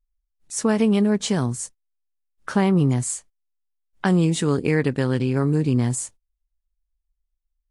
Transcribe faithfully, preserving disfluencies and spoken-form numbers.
Sweating in or chills. Clamminess. Unusual irritability or moodiness.